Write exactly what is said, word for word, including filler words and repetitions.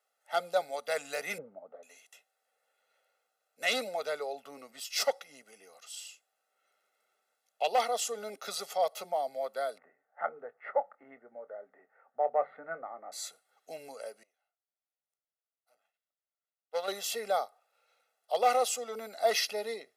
hem de modellerin modeliydi. Neyin modeli olduğunu biz çok iyi biliyoruz. Allah Resulü'nün kızı Fatıma modeldi. Hem de çok iyi bir modeldi. Babasının anası Ummu Ebi. Dolayısıyla Allah Resulü'nün eşleri